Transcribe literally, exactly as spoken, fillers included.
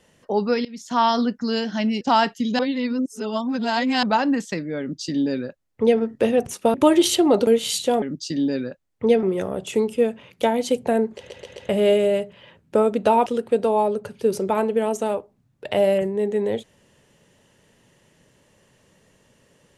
O böyle bir sağlıklı hani tatilde böyle devamı derken ben de seviyorum chill'leri. Ya evet, ben barışamadım. Barışacağım. Chill'leri. Yemiyor. Çünkü gerçekten eee, böyle bir dağlılık ve doğallık katıyorsun. Ben de biraz daha eee, ne denir?